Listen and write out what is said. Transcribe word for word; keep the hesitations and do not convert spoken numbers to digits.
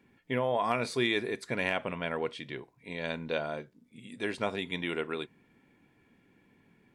You know, honestly, it, it's going to happen no matter what you do. And uh, there's nothing you can do to really